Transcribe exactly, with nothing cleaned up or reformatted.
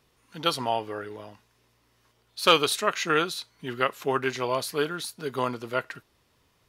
It does them all very well. So the structure is, you've got four digital oscillators that go into the vector